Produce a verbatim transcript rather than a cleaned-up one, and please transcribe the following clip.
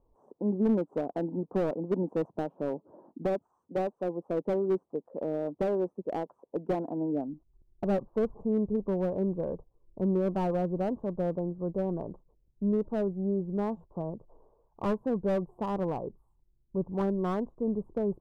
Vinnytsia and Dnipro, in Vinnytsia special. That's, that's I would say, terroristic, uh, terroristic acts again and again. About fifteen people were injured, and nearby residential buildings were damaged. Dnipro's Yuzhmash plant also builds satellites, with one launched into space